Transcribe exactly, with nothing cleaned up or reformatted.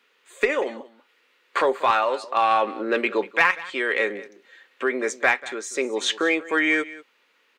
film profiles. Um, let me go back here and bring this back to a single screen for you.